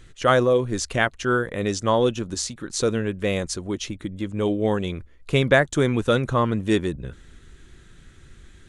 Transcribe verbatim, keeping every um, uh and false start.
Shiloh, his capture, and his knowledge of the secret southern advance of which he could give no warning, came back to him with uncommon vividness.